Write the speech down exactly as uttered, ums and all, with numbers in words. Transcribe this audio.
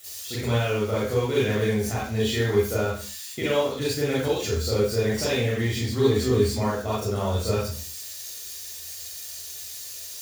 especially coming out of uh, COVID and everything that's happened this year with, uh, you know, just in the culture. So it's an exciting interview. She's really, really smart, lots of knowledge. So that's